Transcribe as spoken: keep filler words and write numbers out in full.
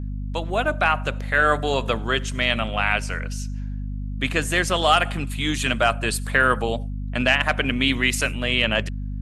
But what about the parable of the rich man and Lazarus? Because there's a lot of confusion about this parable, and that happened to me recently, and I